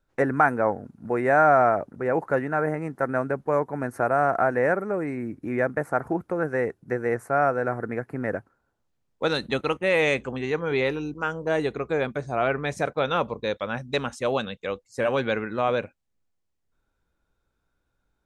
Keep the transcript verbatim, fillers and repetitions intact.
el manga. o- Voy a, voy a buscar de una vez en internet donde puedo comenzar a, a leerlo y, y voy a empezar justo desde, desde esa de las hormigas quimera. Bueno, yo creo que como yo ya me vi el manga, yo creo que voy a empezar a verme ese arco de nuevo porque de pana es demasiado bueno y quiero, quisiera volverlo a ver.